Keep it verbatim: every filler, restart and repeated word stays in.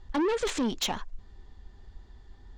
Another feature